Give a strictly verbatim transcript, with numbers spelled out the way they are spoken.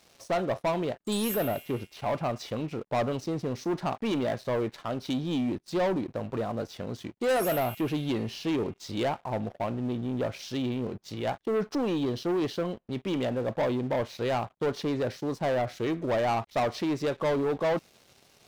三个方面。第一个呢，就是调畅情志，保证心情舒畅，避免所谓长期抑郁、焦虑等不良的情绪。第二个呢，就是饮食有节啊，我们《黄帝内经》叫食饮有节，就是注意饮食卫生，你避免这个暴饮暴食呀，多吃一些蔬菜呀、水果呀，少吃一些高油高